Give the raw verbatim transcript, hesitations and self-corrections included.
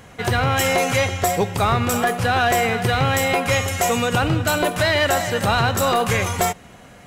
जाएंगे हुक्म नचाए जाएंगे, तुम लंदन पेरिस भागोगे।